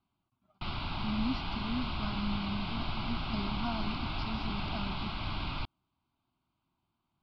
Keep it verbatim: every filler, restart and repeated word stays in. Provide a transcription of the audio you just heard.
Minisitiri Rwanyonga ariko yahaye icyizere abadepite